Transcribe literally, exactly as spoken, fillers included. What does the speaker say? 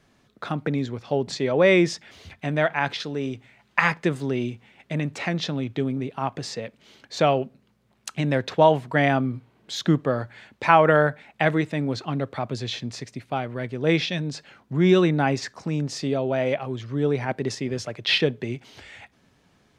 companies withhold C O As, and they're actually actively and intentionally doing the opposite. So in their twelve gram scooper powder, everything was under Proposition sixty-five regulations. Really nice, clean C O A. I was really happy to see this, like it should be.